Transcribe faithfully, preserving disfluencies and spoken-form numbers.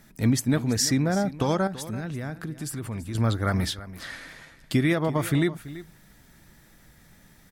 Εμείς την έχουμε σήμερα, τώρα, στην άλλη άκρη της τηλεφωνικής μας γραμμής. Κυρία Παπαφιλίπ.